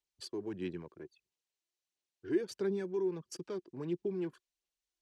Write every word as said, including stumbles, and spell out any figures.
о свободе и демократии. Живя в стране оборванных цитат, мы не помним